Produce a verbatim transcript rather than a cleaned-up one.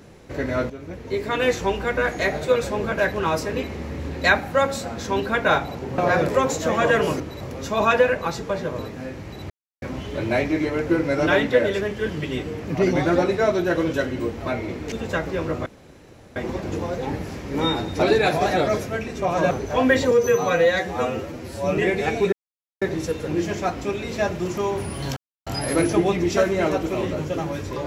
এখানে সংখ্যাটা অ্যাকচুয়াল সংখ্যাটা এখন আসেনি, অ্যাপ্রক্স সংখ্যাটা অ্যাপ্রক্স ছ হাজার মতো, ছ হাজারের আশেপাশে হবে। চাকরি আমরা পাই কম বেশি হতে পারে, একদম উনিশশো সাতচল্লিশ আর দুশো বিষয় নিয়ে আলোচনা হয়েছে।